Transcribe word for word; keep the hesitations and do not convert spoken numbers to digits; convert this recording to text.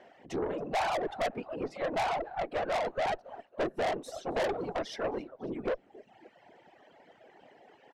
doing now, which might be easier now. I get all that. But then slowly but surely, when you get